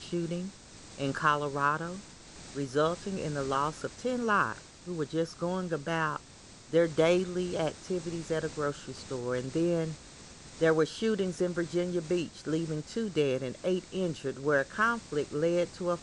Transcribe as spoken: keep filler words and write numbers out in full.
shooting in Colorado, resulting in the loss of ten lives who were just going about their daily activities at a grocery store. And then there were shootings in Virginia Beach, leaving two dead and eight injured, where a conflict led to a